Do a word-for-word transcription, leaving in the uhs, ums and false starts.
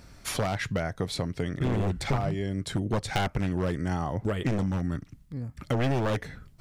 flashback of something, and mm-hmm. it would tie into what's happening right now, right. in the moment. Yeah. I really like